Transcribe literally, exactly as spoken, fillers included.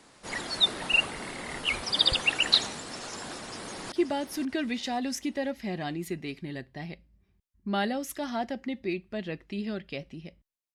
की बात सुनकर विशाल उसकी तरफ हैरानी से देखने लगता है। माला उसका हाथ अपने पेट पर रखती है और कहती है,